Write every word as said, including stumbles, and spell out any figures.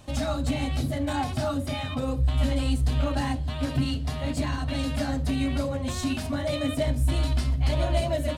Trojan is enough, toes and move to the knees. Go back, repeat, the job ain't done till you ruin the sheets. My name is M C, and your name is a